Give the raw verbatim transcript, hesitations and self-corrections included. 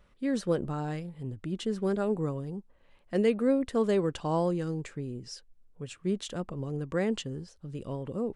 Years went by, and the beeches went on growing, and they grew till they were tall young trees, which reached up among the branches of the old oak.